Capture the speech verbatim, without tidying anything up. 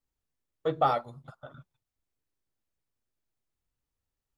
Foi pago.